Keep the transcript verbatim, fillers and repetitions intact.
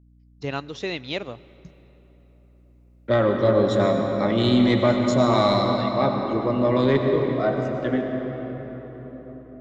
llenándose de mierda. Claro, claro, o sea, a mí me pasa igual. Yo cuando hablo de esto, recientemente